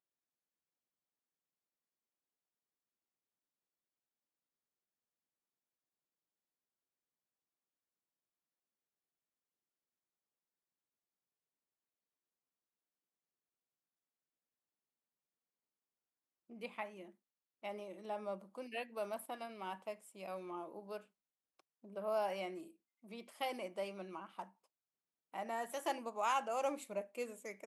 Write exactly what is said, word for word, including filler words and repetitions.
دي حقيقة. يعني لمّا باكون راكبة مثلًا مع تاكسي أو مع Uber اللي هو يعني بيتخانق دايمًا مع حد، أنا أساسًا بابقى قاعدة ورا مش مركّزة